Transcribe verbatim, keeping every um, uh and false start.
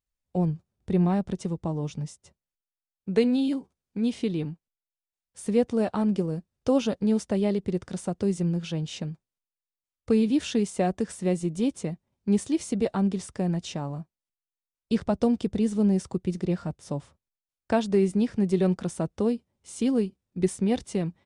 Он – прямая противоположность. Даниил, Нефилим. Светлые ангелы тоже не устояли перед красотой земных женщин. Появившиеся от их связи дети несли в себе ангельское начало. Их потомки призваны искупить грех отцов. Каждый из них наделен красотой, силой, бессмертием